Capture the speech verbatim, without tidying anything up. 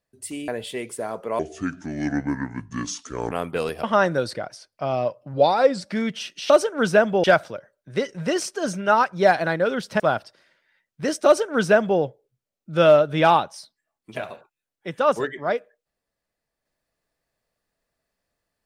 T kind of shakes out, but I'll take a little bit of a discount on Billy Huff. Behind those guys, uh, Wise Gooch doesn't resemble Scheffler. This, this does not yet, and I know there's ten left. This doesn't resemble the the odds. No, it doesn't. We're, right?